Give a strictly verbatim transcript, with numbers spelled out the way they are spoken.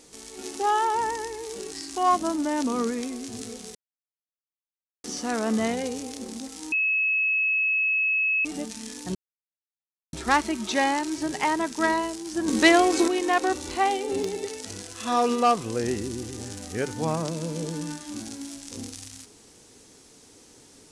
Thanks for the memory, serenade, and traffic jams and anagrams and bills we never paid. How lovely it was.